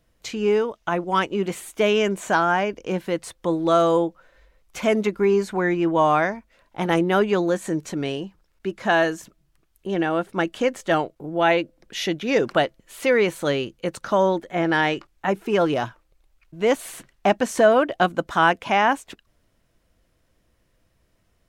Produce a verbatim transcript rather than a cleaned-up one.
to you. I want you to stay inside if it's below ten degrees where you are. And I know you'll listen to me because, you know, if my kids don't, why should you? But seriously, it's cold and I, I feel ya. This episode of the podcast